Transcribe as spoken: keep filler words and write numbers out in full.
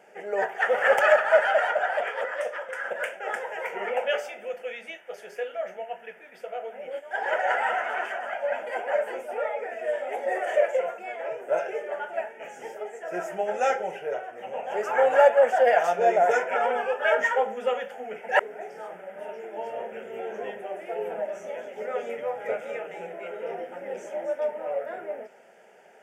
Je vous remercie de votre visite parce que celle-là, je ne m'en rappelais plus, mais ça va revenir. C'est ce monde-là qu'on cherche. C'est ce monde-là qu'on cherche. Ah, mais exactement. Je crois que vous avez trouvé.